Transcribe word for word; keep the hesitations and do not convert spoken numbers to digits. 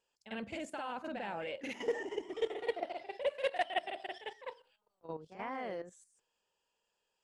and I'm pissed off about it. Oh, yes.